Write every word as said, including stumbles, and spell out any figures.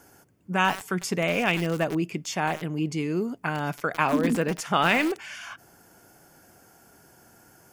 that for today. I know that we could chat, and we do, uh, for hours at a time.